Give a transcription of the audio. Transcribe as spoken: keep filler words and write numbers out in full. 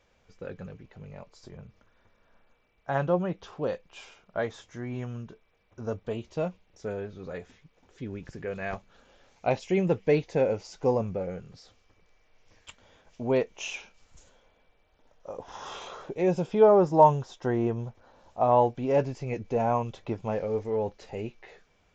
that are going to be coming out soon. And on my Twitch, I streamed the beta, so this was like a few weeks ago now. I streamed the beta of Skull and Bones, which, uh, it was a few hours long stream. I'll be editing it down to give my overall take